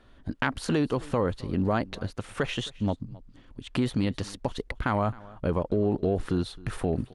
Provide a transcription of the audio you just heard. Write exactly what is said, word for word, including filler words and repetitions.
an absolute authority in right as the freshest modern, which gives me a despotic power over all authors before me.